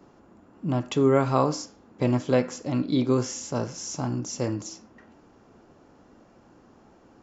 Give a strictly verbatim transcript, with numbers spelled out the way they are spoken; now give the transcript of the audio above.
Natura House Panaflex and Ego Sunsense